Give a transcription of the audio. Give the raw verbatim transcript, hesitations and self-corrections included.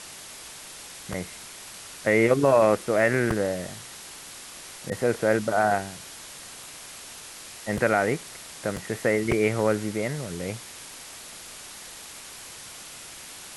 ماشي. أي يلا سؤال. نسأل سؤال بقى. انت اللي عليك. انت مش لسه قايل لي ايه هو الفي بي ان ولا ايه؟